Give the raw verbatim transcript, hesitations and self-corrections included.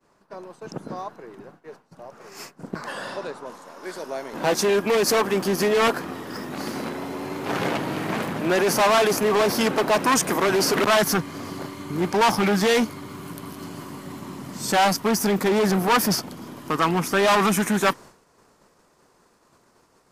No sešpadsmitā aprīļa, piecpadsmitā aprīļa. Paldies, Vladislavs. Visot laimīgi. Очередной тепленький денек. Нарисовались неплохие покатушки. Вроде собирается неплохо людей. Сейчас быстренько едем в офис, потому что я уже чуть-чуть от...